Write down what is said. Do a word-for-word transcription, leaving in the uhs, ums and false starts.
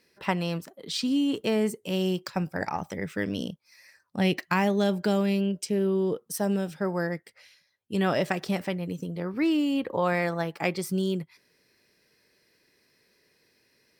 pen names. She is a comfort author for me. Like, I love going to some of her work, you know, if I can't find anything to read or, like, I just need